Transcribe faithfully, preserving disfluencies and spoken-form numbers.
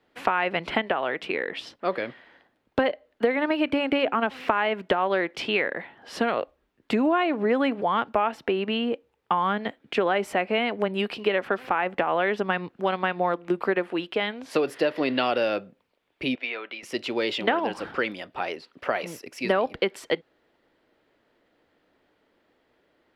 five and ten dollar tiers. Okay. But they're going to make it day and date on a five dollar tier. So do I really want Boss Baby on July second when you can get it for five dollars on my one of my more lucrative weekends? So it's definitely not a P V O D situation no. where there's a premium price. price excuse nope, me. Nope, it's a